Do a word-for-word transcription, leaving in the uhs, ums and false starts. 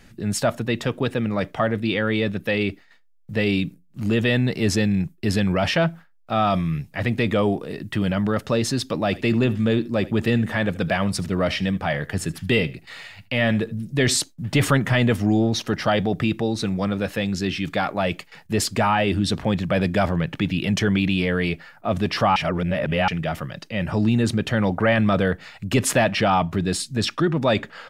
and stuff that they took with them, and like part of the area that they they live in is in is in Russia. Um, I think they go to a number of places, but like they live mo- like within kind of the bounds of the Russian Empire because it's big. And there's different kind of rules for tribal peoples. And one of the things is you've got like this guy who's appointed by the government to be the intermediary of the tribe and the government. And Helena's maternal grandmother gets that job for this this group of like